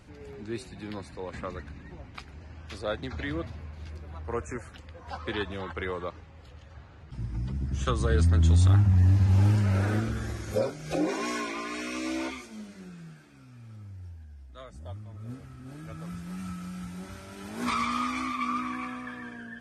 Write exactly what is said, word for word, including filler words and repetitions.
двести девяносто лошадок. Задний привод против переднего привода. Все, заезд начался. Давай старт.